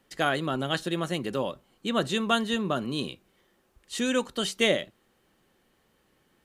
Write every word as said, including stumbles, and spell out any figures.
しか今流しておりませんけど、今順番順番に収録として